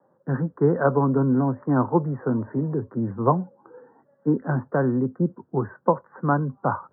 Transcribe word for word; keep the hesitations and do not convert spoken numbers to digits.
Riquet abandonne l'ancien Robinson Field qu'il vend et installe l'équipe au Sportsman Park.